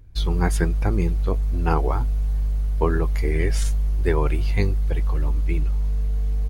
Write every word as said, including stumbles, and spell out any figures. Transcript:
Es un asentamiento náhua, por lo que es de origen precolombino.